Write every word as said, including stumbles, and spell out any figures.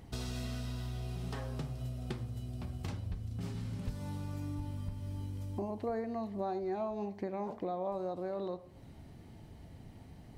Nosotros ahí nos bañábamos, tiramos clavados de arriba los